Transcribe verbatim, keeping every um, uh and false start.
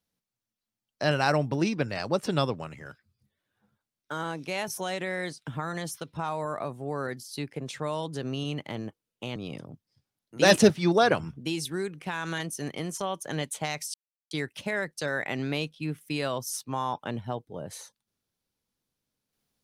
And I don't believe in that. What's another one here? Uh, gaslighters harness the power of words to control, demean, and and you. These, That's if you let them. These rude comments and insults and attacks to your character and make you feel small and helpless.